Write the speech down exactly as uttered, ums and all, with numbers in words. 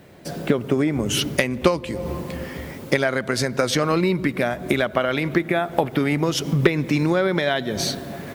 que obtuvimos en Tokio, en la representación olímpica y la paralímpica, obtuvimos veintinueve medallas.